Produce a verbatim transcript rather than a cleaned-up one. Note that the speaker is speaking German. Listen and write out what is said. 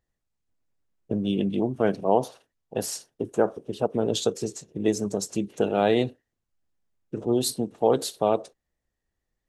in die, in die Umwelt raus. Es, ich glaube, ich habe mal eine Statistik gelesen, dass die drei größten Kreuzfahrtunternehmen